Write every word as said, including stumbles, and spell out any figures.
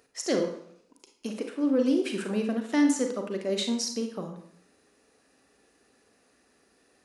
Still, if it will relieve you from even a fancied obligation, speak on.